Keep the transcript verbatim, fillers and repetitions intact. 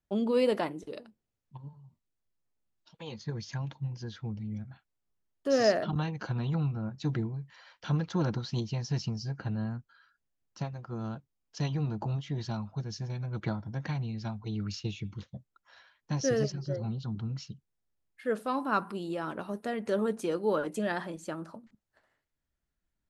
同归的感觉。哦，他们也是有相通之处的，原来。只是他对，们可能用的，就比如他们做的都是一件事情，只是可能在那个在用的工具上，或者是在那个表达的概念上会有些许不同，但实际对对对，上是同一种东西。是方法不一样，然后但是得出的结果竟然很相同。